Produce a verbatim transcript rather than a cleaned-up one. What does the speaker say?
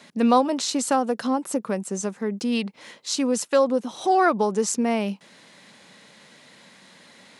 The moment she saw the consequences of her deed, she was filled with horrible dismay.